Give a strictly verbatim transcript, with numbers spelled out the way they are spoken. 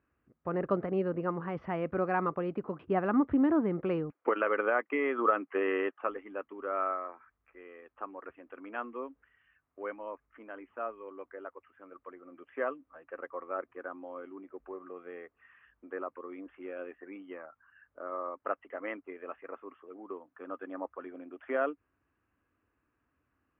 poner contenido, digamos, a ese programa político. Y hablamos primero de empleo. Pues la verdad que durante esta legislatura que estamos recién terminando, pues hemos finalizado lo que es la construcción del polígono industrial. Hay que recordar que éramos el único pueblo de, de la provincia de Sevilla, uh, prácticamente de la Sierra Sur seguro, que no teníamos polígono industrial.